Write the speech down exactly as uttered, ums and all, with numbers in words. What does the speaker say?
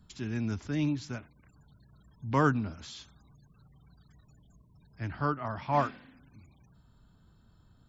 in the things that burden us and hurt our heart